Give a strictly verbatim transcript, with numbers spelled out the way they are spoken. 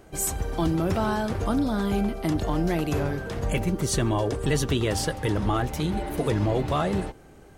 On mobile, online and on radio. Qegħdin tisimgħu l-S B S bil-Malti fuq il-mobile